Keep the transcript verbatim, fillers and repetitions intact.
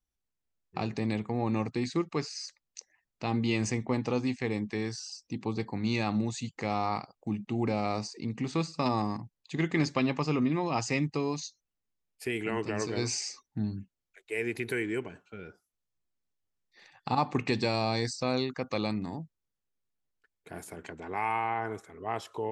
Al tener como norte y sur, pues también se encuentran diferentes tipos de comida, música, culturas, incluso hasta, yo creo que en España pasa lo mismo, acentos. Sí, claro, claro, claro. Entonces, mm, Aquí hay distintos idiomas. ¿Sabes? ah, porque ya está el catalán, ¿no? Acá está el catalán, está el vasco,